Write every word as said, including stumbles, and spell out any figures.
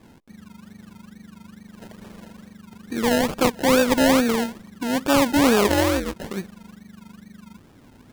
Да в такое время не подумал.